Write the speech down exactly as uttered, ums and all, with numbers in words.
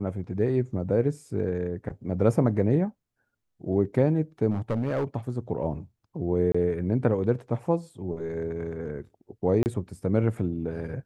انا في ابتدائي في مدارس آه، كانت مدرسه مجانيه، وكانت مهتميه قوي بتحفيظ القران، وان انت لو قدرت تحفظ و- كويس وبتستمر في ال-